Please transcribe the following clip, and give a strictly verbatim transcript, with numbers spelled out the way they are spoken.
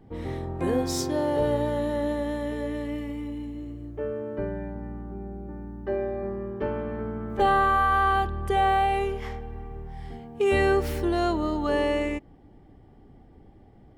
the same. That day you flew away.